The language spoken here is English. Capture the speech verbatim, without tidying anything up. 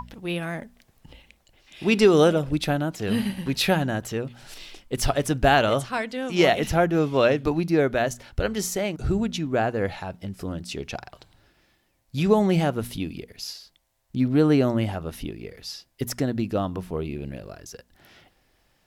But we aren't. We do a little. We try not to. We try not to. It's it's a battle. It's hard to avoid. Yeah, it's hard to avoid, but we do our best. But I'm just saying, who would you rather have influence your child? You only have a few years. You really only have a few years. It's going to be gone before you even realize it.